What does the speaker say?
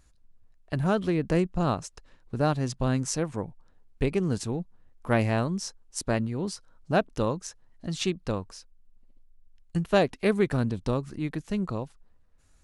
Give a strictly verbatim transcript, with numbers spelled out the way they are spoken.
And hardly a day passed without his buying several, big and little, greyhounds, spaniels, lapdogs, and sheepdogs. In fact, every kind of dog that you could think of.